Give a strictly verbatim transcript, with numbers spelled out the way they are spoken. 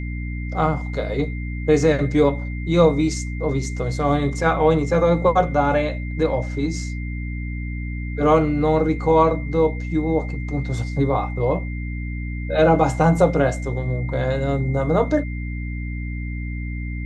Ah, ok. Per esempio, io ho vis- ho visto, mi sono inizia- ho iniziato a guardare The Office, però non ricordo più a che punto sono arrivato. Era abbastanza presto comunque, eh, non, non per